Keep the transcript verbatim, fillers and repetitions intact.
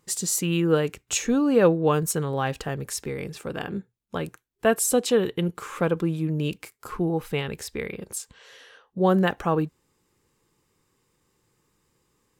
to see like truly a once in a lifetime experience for them. Like that's such an incredibly unique, cool fan experience. One that probably